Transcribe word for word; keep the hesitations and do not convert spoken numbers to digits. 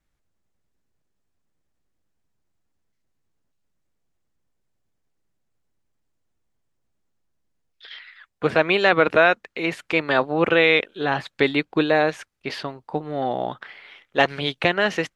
Pues a mí la verdad es que me aburre las películas que son como las mexicanas,